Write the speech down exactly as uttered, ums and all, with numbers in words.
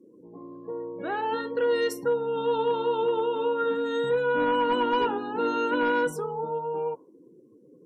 Ventris tu,